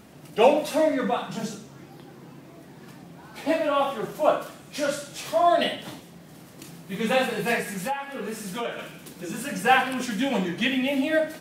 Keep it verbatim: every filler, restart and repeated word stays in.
Don't turn your body. Just pivot off your foot. Just turn it. Because that's, that's exactly, this is good. Because this is exactly what you're doing. You're getting in here.